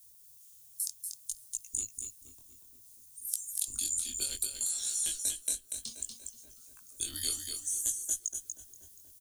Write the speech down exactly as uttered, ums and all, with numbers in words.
I'm getting feedback. There we go, we go, we go.